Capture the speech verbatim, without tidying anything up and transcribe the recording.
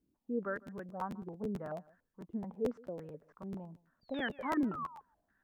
Hubert, who had gone to the window, returned hastily, exclaiming, "They are coming!"